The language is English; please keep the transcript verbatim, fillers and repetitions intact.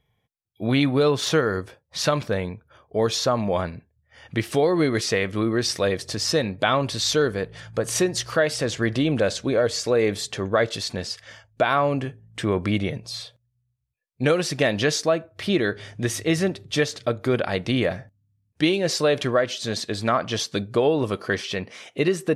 We will serve something or someone. Before we were saved, we were slaves to sin, bound to serve it. But since Christ has redeemed us, we are slaves to righteousness, bound to obedience. Notice again, just like Peter, this isn't just a good idea. Being a slave to righteousness is not just the goal of a Christian, it is the